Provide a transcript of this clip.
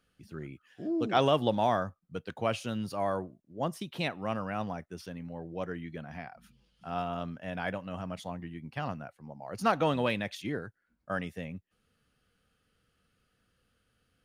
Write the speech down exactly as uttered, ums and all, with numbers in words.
three. Ooh. Look, I love Lamar, but the questions are, once he can't run around like this anymore, what are you going to have? Um, and I don't know how much longer you can count on that from Lamar. It's not going away next year or anything.